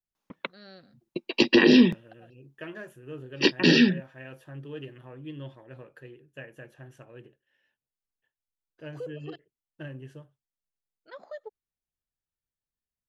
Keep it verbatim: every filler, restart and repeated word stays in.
嗯，呃，刚开始的时候可能还还要还要穿多一点，然后运动好了后可以再再穿少一点。但是，会不会嗯，你说。那会不